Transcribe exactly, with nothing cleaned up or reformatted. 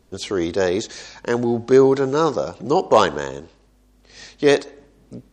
the three days, and will build another, not by man. Yet